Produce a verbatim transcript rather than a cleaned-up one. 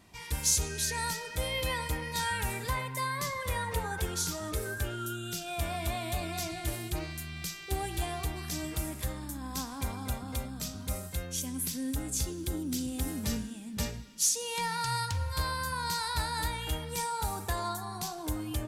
身上的人儿来到了我的身边，我要和他相思情意绵绵，相爱要到永